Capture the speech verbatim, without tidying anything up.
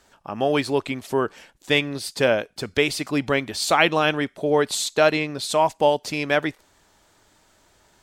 I'm always looking for things to, to basically bring to sideline reports, studying the softball team, everything.